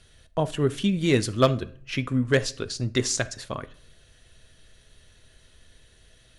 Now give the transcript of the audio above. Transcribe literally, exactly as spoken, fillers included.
After a few years of London, she grew restless and dissatisfied.